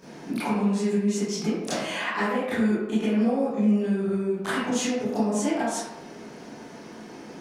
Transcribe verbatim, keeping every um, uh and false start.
comment nous est venue cette idée, avec euh, également une euh, précaution pour commencer, parce